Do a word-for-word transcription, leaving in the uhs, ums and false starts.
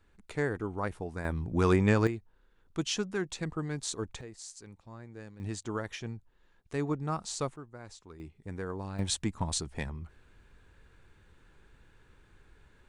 care to rifle them willy-nilly, but should their temperaments or tastes incline them in his direction, they would not suffer vastly in their lives because of him.